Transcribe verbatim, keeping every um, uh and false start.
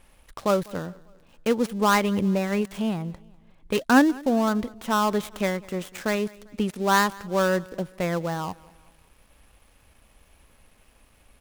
Closer. It was writing in Mary's hand. The unformed, childish characters traced these last words of farewell.